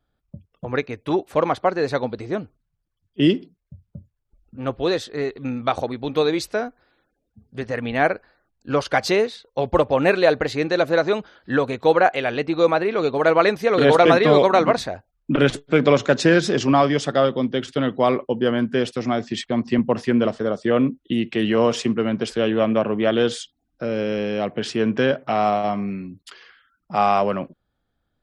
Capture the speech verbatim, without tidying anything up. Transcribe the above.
Hombre, que tú formas parte de esa competición. ¿Y? No puedes, eh, bajo mi punto de vista, determinar los cachés o proponerle al presidente de la Federación lo que cobra el Atlético de Madrid, lo que cobra el Valencia, lo que respecto, cobra el Madrid, lo que cobra el Barça. Respecto a los cachés, es un audio sacado de contexto en el cual, obviamente, esto es una decisión cien por ciento de la Federación y que yo simplemente estoy ayudando a Rubiales, eh, al presidente, a, a bueno,